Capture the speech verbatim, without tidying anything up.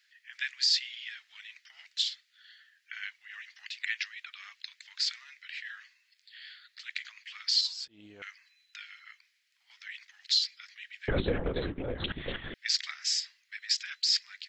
And then we see uh, one import. Uh, we are importing android.app.voxeline, but here, clicking on plus, see uh, the other imports that may be there. This class, baby steps, like